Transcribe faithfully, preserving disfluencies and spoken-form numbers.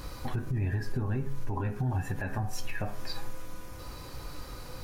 Entretenu et restauré pour répondre à cette attente si forte.